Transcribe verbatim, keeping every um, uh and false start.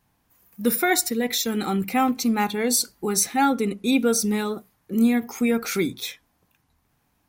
The first election on county matters was held in Ebbers Mill, near Queer Creek.